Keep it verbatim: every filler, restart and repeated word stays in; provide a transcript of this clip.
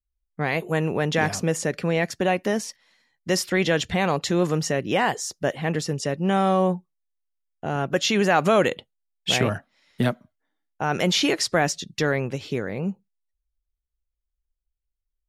right? When when Jack yeah. Smith said, can we expedite this? This three-judge panel, two of them said yes, but Henderson said no, uh, but she was outvoted. Right? Sure. Yep. Um, and she expressed during the hearing